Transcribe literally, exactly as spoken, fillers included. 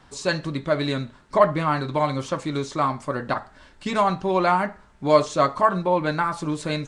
sent to the pavilion, caught behind the bowling of Shafiul Islam for a duck. Kieron Pollard was uh, caught on ball when Nasser Hussain